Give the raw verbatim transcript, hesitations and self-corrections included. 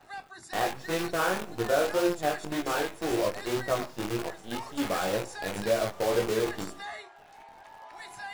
At the same time, developers have to be mindful of income ceiling of E C buyers and their affordability.